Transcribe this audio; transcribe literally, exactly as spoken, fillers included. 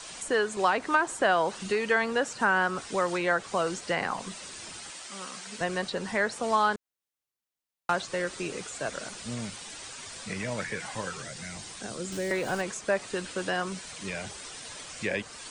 Businesses like myself do during this time where we are closed down. Mm. They mentioned hair salon, massage therapy, et cetera. Mm. Yeah, y'all are hit hard right now. That was very unexpected for them. Yeah. Yeah.